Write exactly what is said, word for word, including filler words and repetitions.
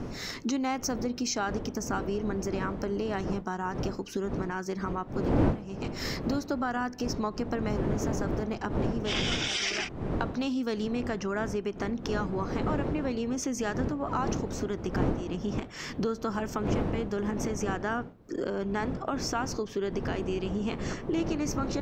जुनैद सफदर की शादी की तस्वीर मंजर-ए-आम पर ले आई हैं। बारात के खूबसूरत मनाजिर हम आपको दिखा रहे हैं। दोस्तों, बारात के इस मौके पर मेहरुनिसा सफदर ने अपने ही वलीमे अपने ही वलीमे का जोड़ा ज़ेबे तन किया हुआ है और अपने वलीमे से ज़्यादा तो वो आज खूबसूरत दिखाई दे रही हैं। दोस्तों, हर फंक्शन पे दुल्हन से ज़्यादा नंद और सास खूबसूरत दिखाई दे रही हैं, लेकिन इस फंक्शन